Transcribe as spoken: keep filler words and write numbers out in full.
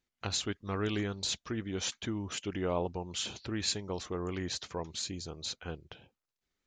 As with Marillion's previous two studio albums, three singles were released from "Seasons End".